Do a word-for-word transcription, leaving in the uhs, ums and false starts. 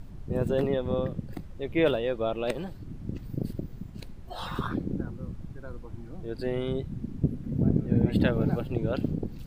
यहाँ चाहिँ नि अब यो के होला यो घरलाई हैन यो चाहिँ यो स्टाफहरु बस्ने घर